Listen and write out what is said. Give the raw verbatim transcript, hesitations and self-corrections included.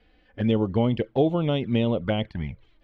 and they were going to overnight mail it back to me.